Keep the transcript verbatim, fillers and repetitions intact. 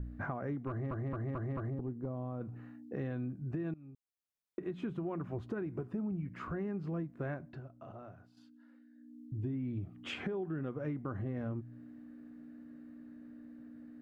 how Abraham, Abraham, Abraham with God, and then it's just a wonderful study. But then when you translate that to us, the children of Abraham,